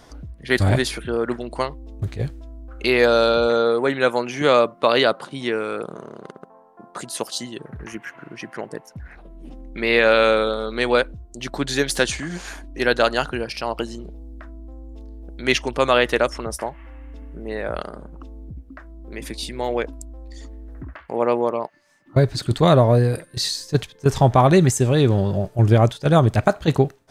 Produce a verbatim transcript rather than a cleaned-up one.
Je l'ai trouvé ouais. sur euh, Le Bon Coin. Ok. Et euh, ouais, il me l'a vendu à pareil à prix, euh, prix de sortie. J'ai plus, j'ai plus en tête. Mais euh, mais ouais. Du coup, deuxième statue et la dernière que j'ai acheté en résine. Mais je compte pas m'arrêter là pour l'instant. Mais euh, mais effectivement, ouais. Voilà, voilà. Ouais, parce que toi, alors, euh, tu peux peut-être en parler, mais c'est vrai, on, on le verra tout à l'heure, mais t'as pas de préco.